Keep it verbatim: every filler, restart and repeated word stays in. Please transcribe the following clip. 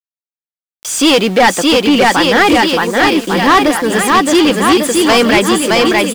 Все ребята все купили ребята, фонарики, фонарики и радостно засветили в лица своим родителям.